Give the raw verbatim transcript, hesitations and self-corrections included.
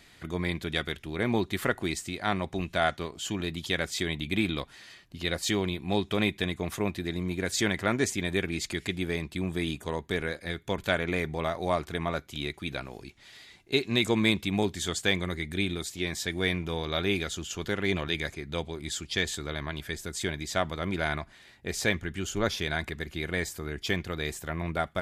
argomento di apertura, e molti fra questi hanno puntato sulle dichiarazioni di Grillo, dichiarazioni molto nette nei confronti dell'immigrazione clandestina e del rischio che diventi un veicolo per eh, portare l'Ebola o altre malattie qui da noi. E nei commenti molti sostengono che Grillo stia inseguendo la Lega sul suo terreno, Lega che dopo il successo delle manifestazioni di sabato a Milano è sempre più sulla scena, anche perché il resto del centrodestra non dà